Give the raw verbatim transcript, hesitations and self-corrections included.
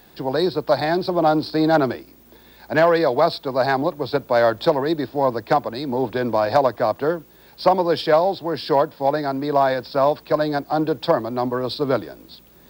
is at the hands of an unseen enemy. An area west of the hamlet was hit by artillery before the company moved in by helicopter. Some of the shells were short, falling on My Lai itself, killing an undetermined number of civilians.